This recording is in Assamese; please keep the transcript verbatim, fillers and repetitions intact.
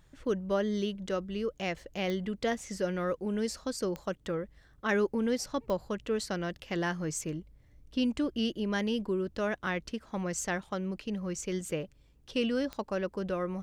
football league W F L দুটা ছিজনৰ ঊনৈছ শ চৌসত্তৰ আৰু ঊনৈছ শ পঁসত্তৰ চনত খেলা হৈছিল, কিন্তু ই ইমানেই গুৰুতৰ আৰ্থিক সমস্যাৰ সন্মুখীন হৈছিল যে খেলুৱৈসকলকো দৰমহা